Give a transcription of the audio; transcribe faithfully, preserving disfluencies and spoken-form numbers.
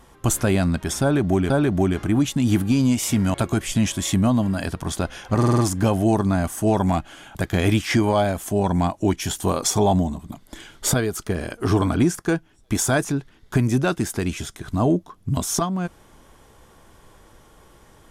постоянно писали, более, более привычно. Евгения Семен. Такое впечатление, что Семеновна — это просто разговорная форма, такая речевая форма отчества Соломоновна. Советская журналистка, писатель, кандидат исторических наук, но самое